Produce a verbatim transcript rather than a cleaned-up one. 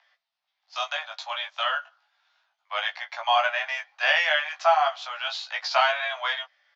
Sunday the twenty-third, but it could come out at any day or any time, so just excited and waiting.